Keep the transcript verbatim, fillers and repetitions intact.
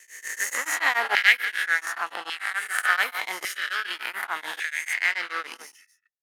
This is a life insurance company and life and disability income insurance and annuities.